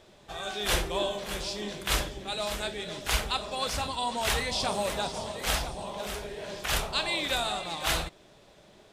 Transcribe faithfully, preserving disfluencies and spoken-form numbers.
بلا نبینید عباسم آماده شهادت امیرم